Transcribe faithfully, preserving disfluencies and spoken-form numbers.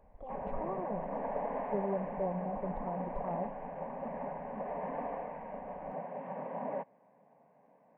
They're tourists, Julie informed me from time to time.